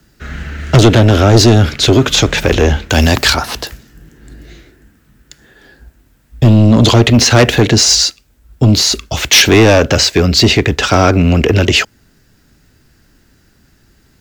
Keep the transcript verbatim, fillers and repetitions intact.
Also deine Reise zurück zur Quelle deiner Kraft. In unserer heutigen Zeit fällt es uns oft schwer, dass wir uns sicher getragen und innerlich